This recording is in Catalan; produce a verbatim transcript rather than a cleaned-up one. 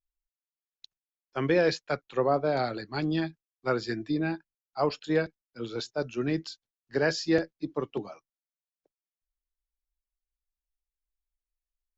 També ha estat trobada a Alemanya, l'Argentina, Àustria, els Estats Units, Grècia i Portugal.